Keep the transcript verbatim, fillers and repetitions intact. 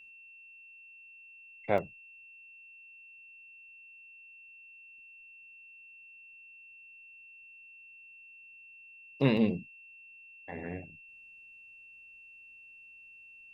ครับอืมอืมอ่า